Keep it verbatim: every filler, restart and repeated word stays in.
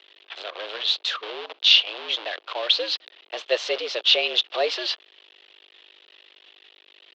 Has the rivers, too, changed their courses as the cities have changed places?